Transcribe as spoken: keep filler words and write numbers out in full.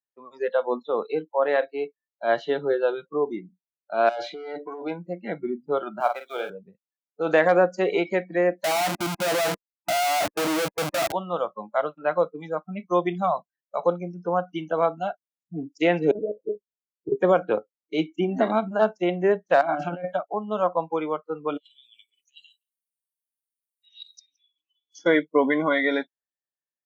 তুমি যেটা বলছো এরপরে আর কি আহ, সে হয়ে যাবে প্রবীণ। আহ, সে প্রবীণ থেকে বৃদ্ধর ধাপে চলে যাবে। তো দেখা যাচ্ছে এক্ষেত্রে তার কিন্তু আবার আহ, পরিবর্তনটা অন্যরকম, কারণ দেখো তুমি যখনই প্রবীণ হও তখন কিন্তু তোমার চিন্তা ভাবনা চেঞ্জ হয়ে যাচ্ছে, বুঝতে পারছো? এই চিন্তা ভাবনা চেঞ্জেরটা আসলে একটা অন্যরকম পরিবর্তন বলে। সেই প্রবীণ হয়ে গেলে